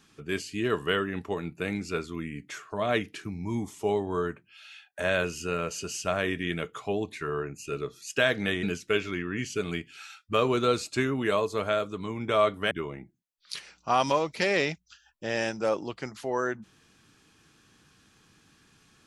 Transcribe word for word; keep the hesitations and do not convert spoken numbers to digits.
this year. Very important things as we try to move forward as a society and a culture instead of stagnating, especially recently. But with us too, we also have the Moondog Van doing. I'm okay, and uh, looking forward